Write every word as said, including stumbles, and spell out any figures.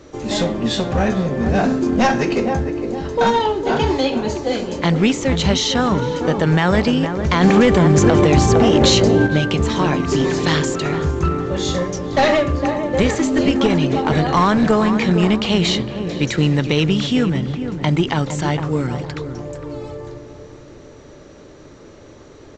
You, so, you surprised me with that. Yeah, they can, yeah, they can. Yeah. Well, they can make mistakes. And research has shown that the melody and rhythms of their speech make its heart beat faster. This is the beginning of an ongoing communication between the baby human and the outside world.